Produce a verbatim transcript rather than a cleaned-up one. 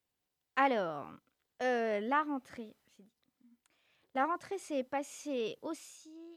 Alors, euh, la rentrée, j'ai dit. La rentrée s'est passée aussi